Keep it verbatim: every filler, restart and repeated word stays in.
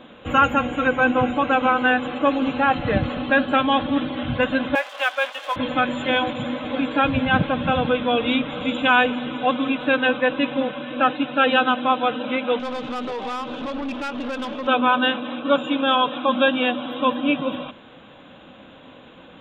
Zasad, które będą podawane w komunikacie. Ten samochód, dezynfekcja będzie poruszać się ulicami miasta Stalowej Woli. Dzisiaj od ulicy Energetyków, Staszica Jana Pawła drugiego do Rozwadowa. Komunikaty będą podawane. Prosimy o schodzenie chodników.